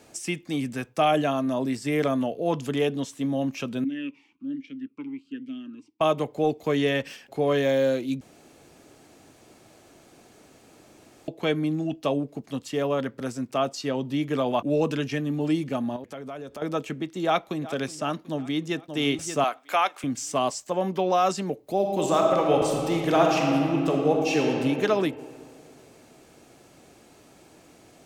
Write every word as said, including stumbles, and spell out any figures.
sitnih detalja analizirano od vrijednosti momčade, ne momčadi prvih jedanaest, pa do koliko je, koje i koliko je minuta ukupno cijela reprezentacija odigrala u određenim ligama i tako dalje. Tako da će biti jako interesantno vidjeti sa kakvim sastavom dolazimo, koliko zapravo su ti igrači minuta uopće odigrali.